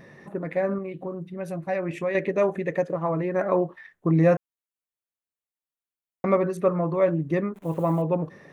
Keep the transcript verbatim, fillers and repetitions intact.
في مكان يكون فيه مثلا حيوي شويه كده وفي دكاتره حوالينا او كليات. اما بالنسبه لموضوع الجيم هو طبعا موضوع